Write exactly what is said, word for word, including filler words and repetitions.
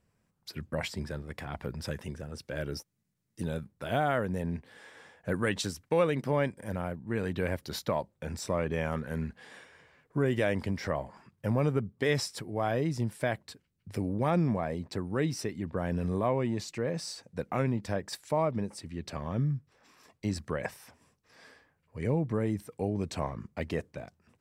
sort of brush things under the carpet and say things aren't as bad as, you know, they are. And then it reaches boiling point and I really do have to stop and slow down and regain control. And one of the best ways, in fact, the one way to reset your brain and lower your stress that only takes five minutes of your time is breath. We all breathe all the time. I get that.